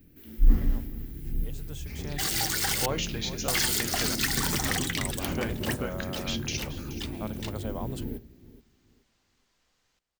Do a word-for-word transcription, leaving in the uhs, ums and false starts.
Is het een succes? Voiceless is als we dit hebben. Laat ik het maar eens even anders.